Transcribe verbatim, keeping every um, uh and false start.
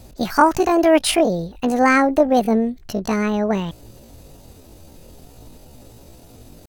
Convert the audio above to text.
He halted under a tree and allowed the rhythm to die away.